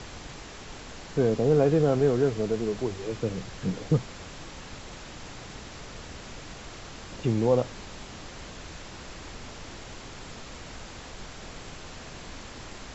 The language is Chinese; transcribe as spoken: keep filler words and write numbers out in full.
对，感觉来这边没有任何的这个过节氛围，挺多的。